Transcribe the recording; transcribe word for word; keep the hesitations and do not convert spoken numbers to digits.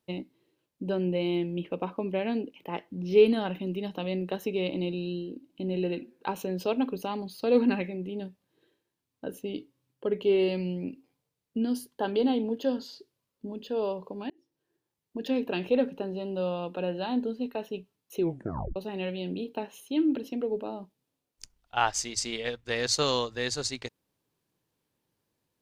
donde mis papás compraron, está lleno de argentinos también, casi que en el, en el ascensor nos cruzábamos solo con argentinos, así, porque mm, nos, también hay muchos, muchos, ¿cómo es? Muchos extranjeros que están yendo para allá, entonces casi si buscas cosas en Airbnb, estás siempre, siempre ocupado. Ah, sí, sí, eh, de eso, de eso sí que